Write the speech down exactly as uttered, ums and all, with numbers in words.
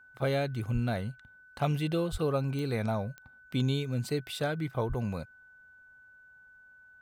भाया दिहुननाय थामजिद' चौरंगी लेनआव बिनि मोनसे फिसा बिफाव दंमोन।